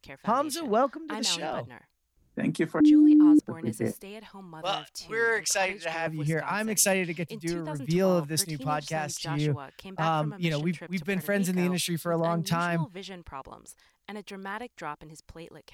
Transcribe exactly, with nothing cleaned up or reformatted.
Care Foundation. Hamza, welcome to I'm the Ellen show. Butner. Thank you for Julie Osborne is a stay-at-home mother well, of two. We're excited to have you here. I'm excited to get to do a reveal of this new podcast to you. Um, you know, we've we've been friends in the industry for a long time. Vision problems and a dramatic drop in his platelet